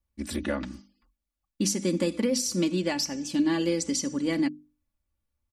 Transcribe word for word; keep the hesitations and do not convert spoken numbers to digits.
y setenta y tres medidas adicionales de seguridad energética.